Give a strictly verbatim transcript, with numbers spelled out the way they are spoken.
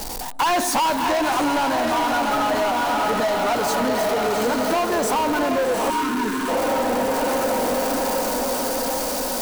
ऐसा दिन अल्लाह ने माना बनाया गल सुनी के सामने मेरे